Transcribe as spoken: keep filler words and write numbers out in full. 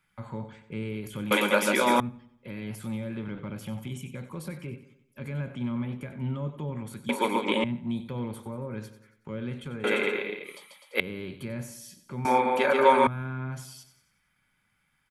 bajo eh, su alimentación, eh, su nivel de preparación física, cosa que acá en Latinoamérica no todos los equipos lo tienen, ni todos los jugadores, por el hecho de eh, que es como que algo más